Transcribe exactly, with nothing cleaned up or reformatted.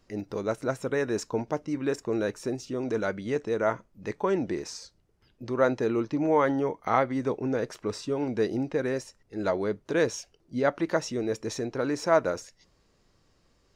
en todas las redes compatibles con la extensión de la billetera de Coinbase. Durante el último año ha habido una explosión de interés en la web tres y aplicaciones descentralizadas,